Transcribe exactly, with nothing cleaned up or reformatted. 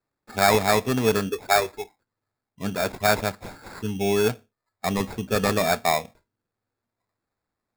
Freiheiten wurden beseitigt und als Herrschaftssymbol eine Zitadelle erbaut.